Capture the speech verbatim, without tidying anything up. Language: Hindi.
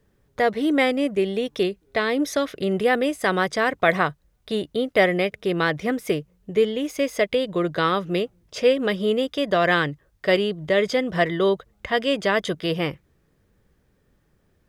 तभी मैंने दिल्ली के टाइम्स ऑफ़ इंडिया में समाचार पढ़ा, कि ईंटरनेट के माध्यम से, दिल्ली से सटे गुड़गाँव में, छह महीने के दौरान, करीब दर्जन भर लोग ठगे जा चुके हैं.